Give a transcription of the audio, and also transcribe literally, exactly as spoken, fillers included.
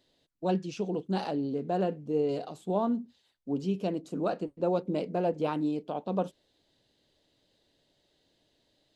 والدي شغله اتنقل لبلد أسوان، ودي كانت في الوقت دوت بلد يعني تعتبر